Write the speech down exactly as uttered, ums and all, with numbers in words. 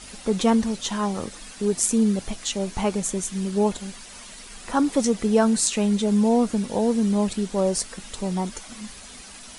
The gentle child, who had seen the picture of Pegasus in the water, comforted the young stranger more than all the naughty boys could torment him.